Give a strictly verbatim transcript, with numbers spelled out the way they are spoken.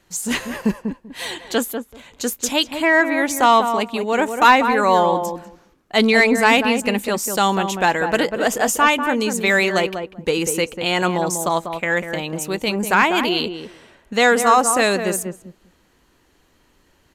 just, just, just take care of yourself like you would a five-year-old, and your anxiety is going to feel so much better. But it, aside from these very like basic animal self-care things, with anxiety, there's also this